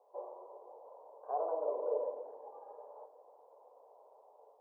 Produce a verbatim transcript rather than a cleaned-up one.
കാരണങ്ങളുണ്ട്.